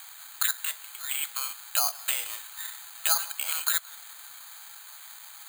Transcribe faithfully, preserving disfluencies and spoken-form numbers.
encrypted reboot.bin. Dump encrypt